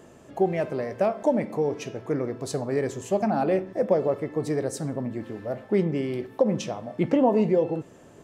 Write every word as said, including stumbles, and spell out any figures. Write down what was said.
come atleta, come coach per quello che possiamo vedere sul suo canale e poi qualche considerazione come YouTuber. Quindi cominciamo. Il primo video con